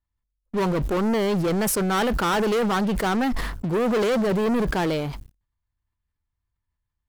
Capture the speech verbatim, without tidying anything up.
உங்க பொண்ணு என்ன சொன்னாலும் காதலே வாங்கிக்காம கூகுளே கதின்னு இருக்காளே.